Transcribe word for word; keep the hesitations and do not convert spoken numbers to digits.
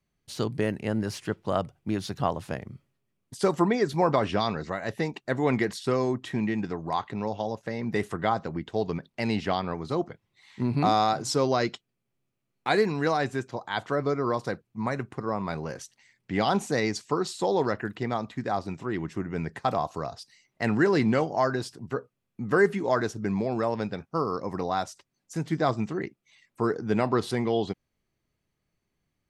also been in the Strip Club Music Hall of Fame? So for me, it's more about genres, right? I think everyone gets so tuned into the Rock and Roll Hall of Fame, they forgot that we told them any genre was open. Mm-hmm. Uh, so like, I didn't realize this till after I voted, or else I might have put her on my list. Beyonce's first solo record came out in two thousand three, which would have been the cutoff for us. And really no artist, very few artists have been more relevant than her over the last, since two thousand three, for the number of singles